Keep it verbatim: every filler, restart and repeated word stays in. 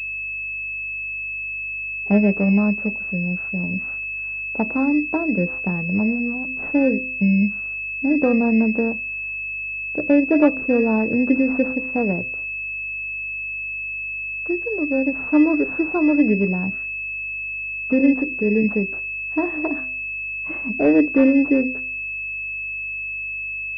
Evet, onlar çok uzun yaşıyormuş. Papağan ben de isterdim ama şey, hmm, neydi onların adı? Bu evde bakıyorlar, İngilizcesi ferret. Duydun mu böyle samuru, su samuru gibiler. Gelincik, gelincik. Evet, gelincik.